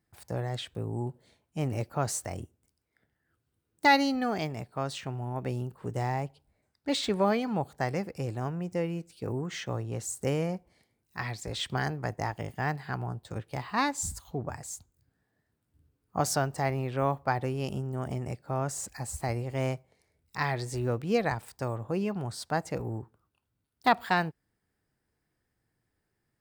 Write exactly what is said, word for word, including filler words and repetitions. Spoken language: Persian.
رفتارش به او انعکاس دهید. در این نوع انعکاس شما به این کودک به شیوه‌های مختلف اعلام می‌دارید که او شایسته، ارزشمند و دقیقاً همانطور که هست خوب است. آسان‌ترین راه برای این نوع انعکاس از طریق ارزیابی رفتارهای مثبت او، لبخند